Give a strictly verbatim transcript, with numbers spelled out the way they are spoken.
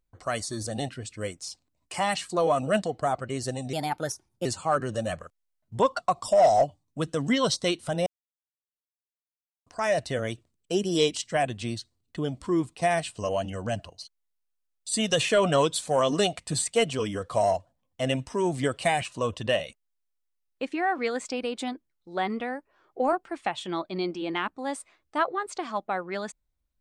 prices and interest rates. Cash flow on rental properties in Indianapolis is harder than ever. Book a call with the Real Estate Financial proprietary eighty-eight strategies to improve cash flow on your rentals. See the show notes for a link to schedule your call and improve your cash flow today. If you're a real estate agent, lender, or professional in Indianapolis that wants to help our real estate